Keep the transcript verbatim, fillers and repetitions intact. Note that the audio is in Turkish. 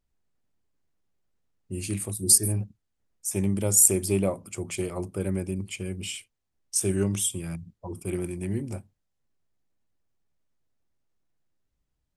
Yeşil fasulye senin senin biraz sebzeyle çok şey alıp veremediğin şeymiş. Seviyormuşsun yani. Alıp veremediğin demeyeyim de.